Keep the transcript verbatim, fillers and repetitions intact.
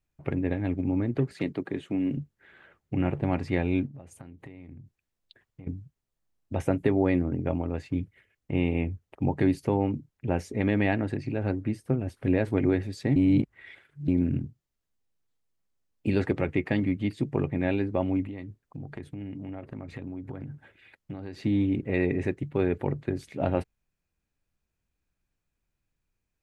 aprender en algún momento. Siento que es un, un arte marcial bastante, eh, bastante bueno, digámoslo así. Eh, como que he visto las M M A, no sé si las has visto, las peleas o el U F C, y, y, y los que practican Jiu-Jitsu por lo general les va muy bien, como que es un, un arte marcial muy bueno. No sé si eh, ese tipo de deportes las has